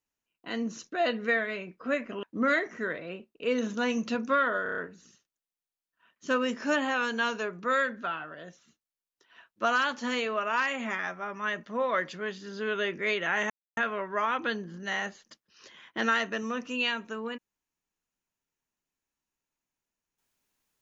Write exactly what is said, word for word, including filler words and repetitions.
and spread very quickly. Mercury is linked to birds, so we could have another bird virus. But I'll tell you what I have on my porch, which is really great. I have a robin's nest, and I've been looking out the window.